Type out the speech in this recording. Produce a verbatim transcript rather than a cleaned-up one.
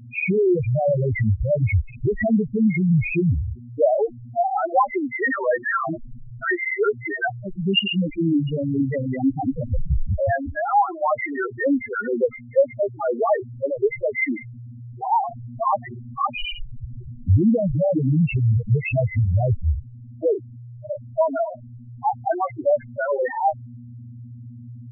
serious violation of privacy. What kind of things are you seeing? Well, uh, I'm watching dinner right now. I should get. This is making me very, very uncomfortable. And now I'm watching your adventure that's just like my wife, and it looks like she's, wow, naughty, naughty. You don't have a mission that looks like your wife. Wait, oh no, I must have